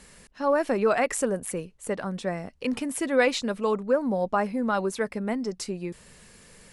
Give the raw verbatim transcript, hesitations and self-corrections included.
However, Your Excellency, said Andrea, in consideration of Lord Wilmore by whom I was recommended to you,